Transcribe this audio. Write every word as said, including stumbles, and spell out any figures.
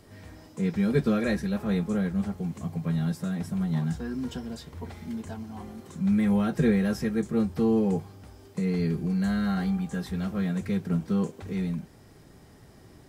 Eh, primero que todo agradecerle a Fabián por habernos acompañado esta, esta mañana. A ustedes muchas gracias por invitarme nuevamente. Me voy a atrever a hacer de pronto eh, una invitación a Fabián de que de pronto eh,